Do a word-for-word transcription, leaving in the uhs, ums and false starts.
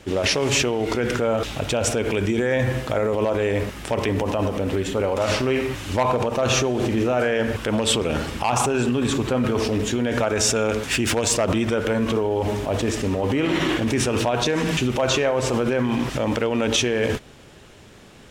Brașov și eu cred că această clădire, care are o valoare foarte importantă pentru istoria orașului, va căpăta și o utilizare pe măsură. Astăzi nu discutăm de o funcțiune care să fi fost stabilită pentru acest imobil. Întâi să-l facem și după aceea o să vedem împreună ce